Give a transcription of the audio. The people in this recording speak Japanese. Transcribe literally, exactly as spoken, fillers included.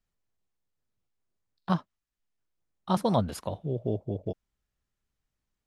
あ、あ、そうなんですか。ほうほうほうほう。